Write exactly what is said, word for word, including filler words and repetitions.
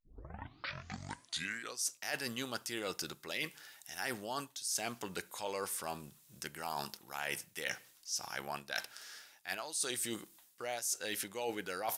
materials, add a new material to the plane, and I want to sample the color from the ground right there. So I want that. And also if you press, if you go with the rough